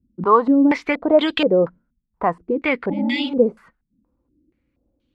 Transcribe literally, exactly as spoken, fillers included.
同情はしてくれるけど、助けてくれないんです。